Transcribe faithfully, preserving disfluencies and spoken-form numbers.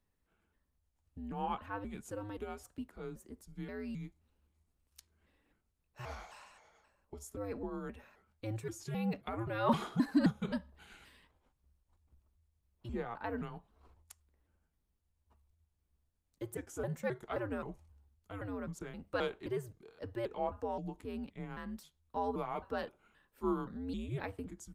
not having it sit on my desk because it's very, what's the right word? Interesting? I don't know. Yeah, I don't know. It's eccentric? I don't know. I don't know what I'm saying. But it is a bit oddball looking and all that. But for me, I think it's